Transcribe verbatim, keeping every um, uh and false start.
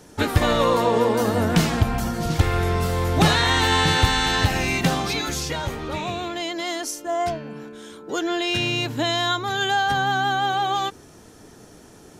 before. Why don't you show me loneliness there wouldn't leave him alone?